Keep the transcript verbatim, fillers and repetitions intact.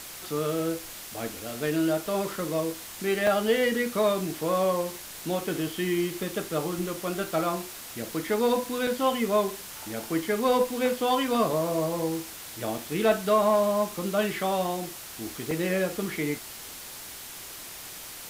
Maille de la veine la ton cheval, mais l'air n'est comme fort. Monte dessus, faites par une de pointe de talent. Y'a pas de chevaux pour les son rivaux, y'a pas de chevaux pour les son rivaux. Y'a un tri là-dedans, comme dans les chambres, ou que des comme chez les